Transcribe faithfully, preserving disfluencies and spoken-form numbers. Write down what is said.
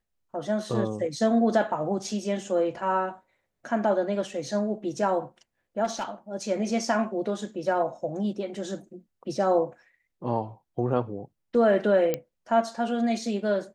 好像是呃，水生物在保护期间，所以他看到的那个水生物比较比较少，而且那些珊瑚都是比较红一点，就是比较，哦，红珊瑚，对对，他他说那是一个